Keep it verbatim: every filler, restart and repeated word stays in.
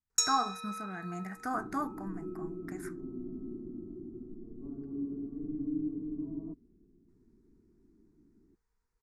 Todos, no solo almendras, todo, todo comen con queso.